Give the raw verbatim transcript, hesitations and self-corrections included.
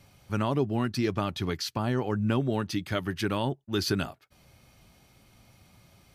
Have an auto warranty about to expire or no warranty coverage at all? Listen up.